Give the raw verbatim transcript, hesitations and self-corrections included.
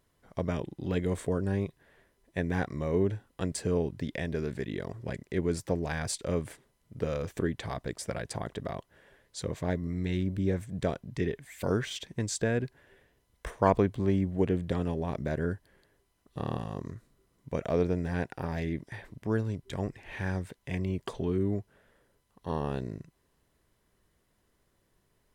about Lego Fortnite and that mode until the end of the video. Like, it was the last of the three topics that I talked about. So if I maybe have done, did it first instead, probably would have done a lot better. Um, but other than that, I really don't have any clue on